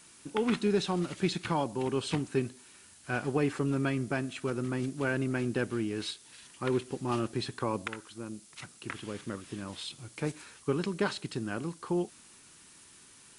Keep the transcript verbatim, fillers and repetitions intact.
Always do this on a piece of cardboard or something uh, away from the main bench where the main where any main debris is. I always put mine on a piece of cardboard because then I can keep it away from everything else. Okay, we've got a little gasket in there, a little cork.